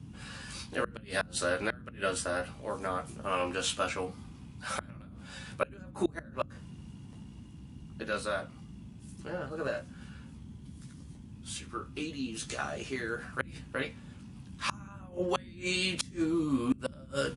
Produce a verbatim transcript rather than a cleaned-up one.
Everybody has that, and everybody does that, or not. Um, just special. I don't know. But I do have cool hair. Look. It does that. Yeah, look at that. Super eighties guy here. Ready? Ready? Highway to the